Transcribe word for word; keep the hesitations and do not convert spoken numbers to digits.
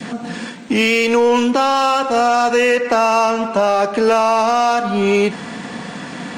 inundada de tanta claridad.